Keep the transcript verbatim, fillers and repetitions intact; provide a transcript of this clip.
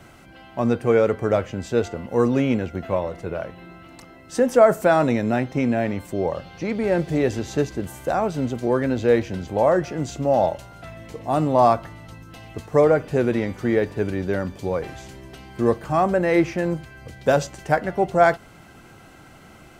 on the Toyota Production System, or Lean as we call it today. Since our founding in nineteen ninety-four, G B M P has assisted thousands of organizations, large and small, to unlock the productivity and creativity of their employees through a combination of best technical practice